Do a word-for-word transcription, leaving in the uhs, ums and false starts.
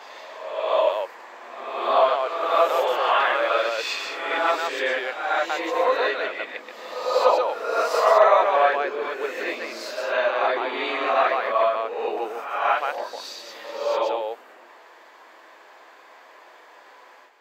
Oh, not the whole time, but enough to actually live in it. So, let's start off with, with things that I really like about mobile platforms. So,